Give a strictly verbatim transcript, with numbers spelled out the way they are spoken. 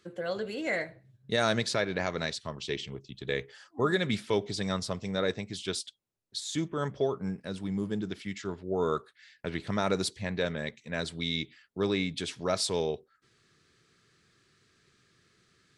I'm thrilled to be here. Yeah, I'm excited to have a nice conversation with you today. We're going to be focusing on something that I think is just super important as we move into the future of work, as we come out of this pandemic, and as we really just wrestle